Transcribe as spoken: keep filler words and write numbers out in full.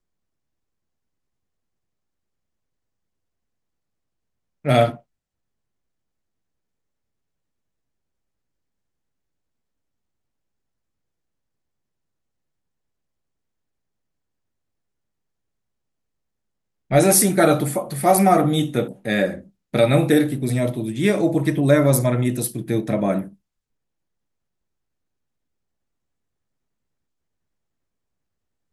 Ah, mas assim, cara, tu, fa- tu faz marmita é, para não ter que cozinhar todo dia ou porque tu leva as marmitas pro teu trabalho?